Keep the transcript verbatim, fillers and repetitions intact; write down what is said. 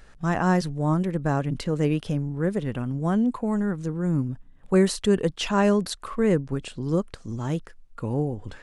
My eyes wandered about until they became riveted on one corner of the room, where stood a child's crib which looked like gold.